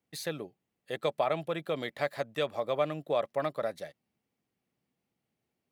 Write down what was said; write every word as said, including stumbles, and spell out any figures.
ଅରିସେଲୁ, ଏକ ପାରମ୍ପରିକ ମିଠା ଖାଦ୍ୟ ଭଗବାନଙ୍କୁ ଅର୍ପଣ କରାଯାଏ ।